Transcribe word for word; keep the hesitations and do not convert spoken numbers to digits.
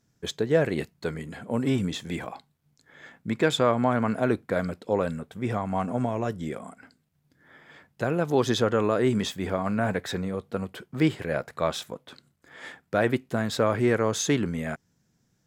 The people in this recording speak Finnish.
Että järjettömin on ihmisviha. Mikä saa maailman älykkäimmät olennot vihaamaan omaa lajiaan? Tällä vuosisadalla ihmisviha on nähdäkseni ottanut vihreät kasvot. Päivittäin saa hieroa silmiä,